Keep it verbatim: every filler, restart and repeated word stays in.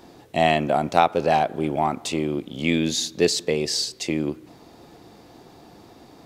And on top of that, we want to use this space to